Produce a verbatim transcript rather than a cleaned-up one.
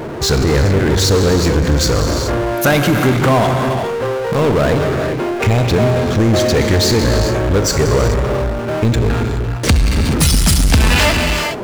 So the animator is so lazy to do so. Thank you, good call. Alright. Captain, please take your seat. Let's get right into it.